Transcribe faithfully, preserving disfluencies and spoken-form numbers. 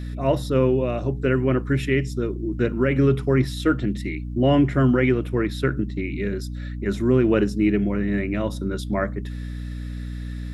Also, uh, hope that everyone appreciates that that regulatory certainty, long-term regulatory certainty, is is really what is needed more than anything else in this market.